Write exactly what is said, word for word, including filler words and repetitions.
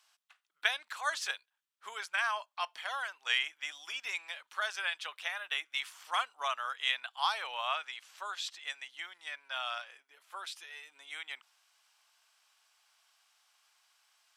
Ben Carson, who is now apparently the leading presidential candidate, the front runner in Iowa, the first in the union, uh, first in the union